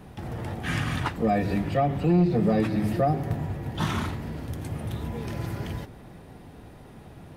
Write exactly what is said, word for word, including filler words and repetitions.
Rising Trump, please, a rising Trump.